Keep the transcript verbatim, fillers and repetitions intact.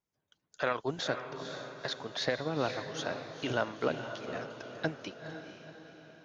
En alguns sectors es conserva l'arrebossat i l'emblanquinat antic.